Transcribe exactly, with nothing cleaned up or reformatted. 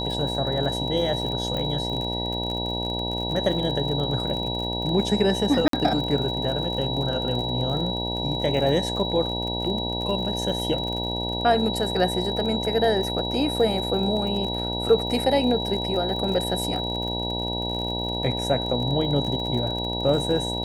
empiezo a desarrollar las ideas y los sueños y me termino entendiendo mejor a mí. Muchas gracias, ahora tengo que retirarme, tengo una reunión y te agradezco por tu conversación. Ay, muchas gracias, yo también te agradezco a ti, fue, fue muy fructífera y nutritiva la conversación. Exacto, muy nutritiva. Entonces,